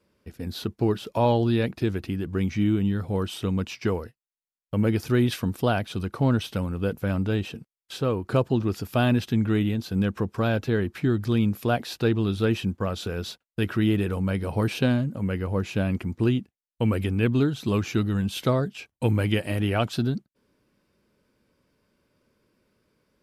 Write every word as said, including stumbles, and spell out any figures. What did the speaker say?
and supports all the activity that brings you and your horse so much joy. omega threes from flax are the cornerstone of that foundation. So, coupled with the finest ingredients and their proprietary Pure Glean flax stabilization process, they created Omega Horseshine, Omega Horseshine Complete, Omega Nibblers, low sugar and starch, Omega Antioxidant,